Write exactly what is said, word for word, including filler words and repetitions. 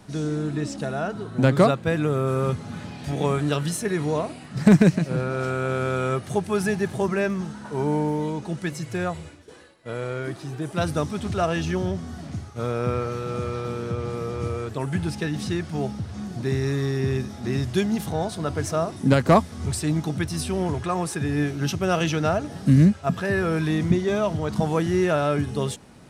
de l'escalade. On D'accord. nous appelle euh, pour euh, venir visser les voies, euh, proposer des problèmes aux compétiteurs euh, qui se déplacent d'un peu toute la région euh, dans le but de se qualifier pour des, des demi-France, on appelle ça. D'accord. Donc c'est une compétition, donc là c'est les, le championnat régional. Mmh. Après euh, les meilleurs vont être envoyés à, dans